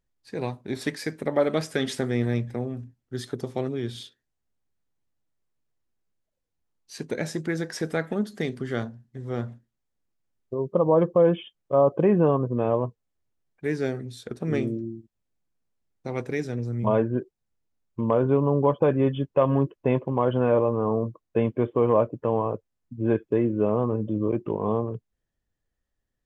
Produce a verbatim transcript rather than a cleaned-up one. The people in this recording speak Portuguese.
Sei lá, eu sei que você trabalha bastante também, né? Então, por isso que eu tô falando isso. Você tá- essa empresa que você tá há quanto tempo já, Ivan? Eu trabalho faz há três anos nela. Três anos. Eu também. E, Tava há três anos na minha. mas, mas eu não gostaria de estar muito tempo mais nela, não. Tem pessoas lá que estão há dezesseis anos, dezoito anos.